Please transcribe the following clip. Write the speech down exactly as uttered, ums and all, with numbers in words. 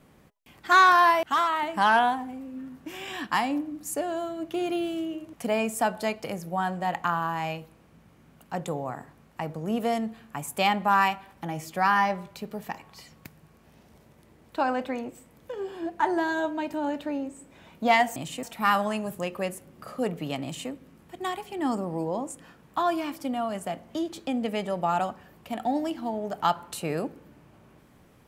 Hi, hi, hi. I'm so giddy. Today's subject is one that I adore, I believe in, I stand by, and I strive to perfect. Toiletries. I love my toiletries. Yes, issues. Traveling with liquids could be an issue, but not if you know the rules. All you have to know is that each individual bottle can only hold up to